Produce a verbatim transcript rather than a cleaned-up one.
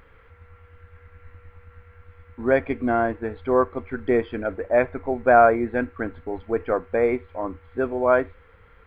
recognize the historical tradition of the ethical values and principles which are based on civilized